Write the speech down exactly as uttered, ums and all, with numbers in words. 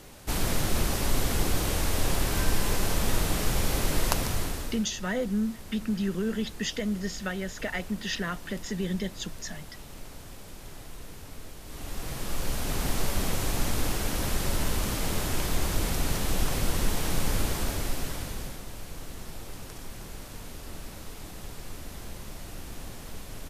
Den Schwalben bieten die Röhrichtbestände des Weihers geeignete Schlafplätze während der Zugzeit.